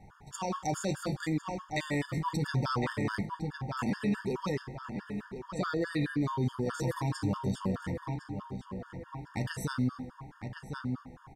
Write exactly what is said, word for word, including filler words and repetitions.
I said something I said something about it. I didn't know you were so confident. I just, I just,